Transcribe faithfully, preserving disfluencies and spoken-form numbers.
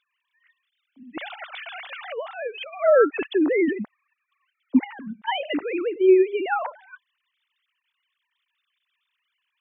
I agree with you, you know.